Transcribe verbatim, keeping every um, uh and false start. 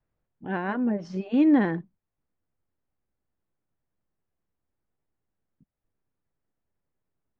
Ah, imagina.